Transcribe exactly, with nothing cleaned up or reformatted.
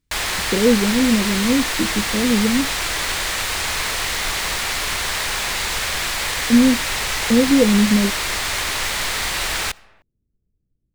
três anos, mais ou menos, que ficamos juntos. Uns onze anos, mas